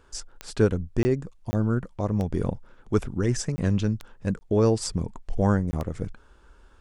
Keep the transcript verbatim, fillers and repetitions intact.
stood a big armored automobile with racing engine and oil smoke pouring out of it.